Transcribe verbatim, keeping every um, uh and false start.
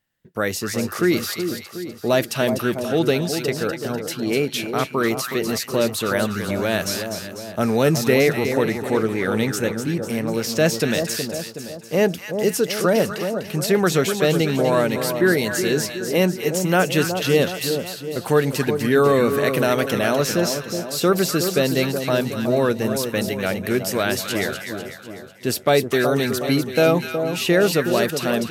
Prices increased. Lifetime Group Holdings, ticker L T H, operates fitness clubs around the U S. On Wednesday, it reported quarterly earnings that beat analyst estimates. And it's a trend. Consumers are spending more on experiences, and it's not just gyms. According to the Bureau of Economic Analysis, services spending climbed more than spending on goods last year. Despite their earnings beat, though, shares of Lifetime